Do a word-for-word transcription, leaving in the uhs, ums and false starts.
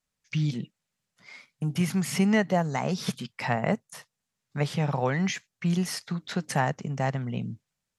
Spiel. In diesem Sinne der Leichtigkeit, welche Rollen spielst du zurzeit in deinem Leben?